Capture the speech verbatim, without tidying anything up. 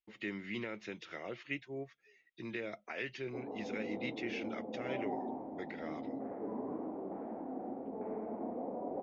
Auf dem Wiener Zentralfriedhof in der Alten Israelitischen Abteilung begraben.